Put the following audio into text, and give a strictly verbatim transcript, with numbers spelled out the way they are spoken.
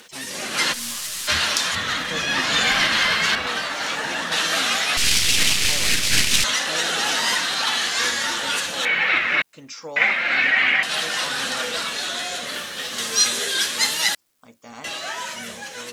Control and click on the right like that, and it'll go